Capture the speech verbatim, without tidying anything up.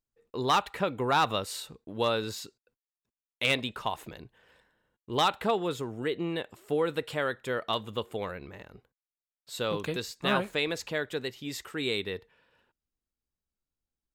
Latka Gravas was Andy Kaufman. Latka was written for the character of the Foreign Man. So okay. this now right. famous character that he's created